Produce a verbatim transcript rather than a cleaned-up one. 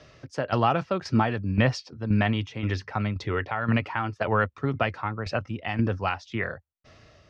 That said, a lot of folks might have missed the many changes coming to retirement accounts that were approved by Congress at the end of last year.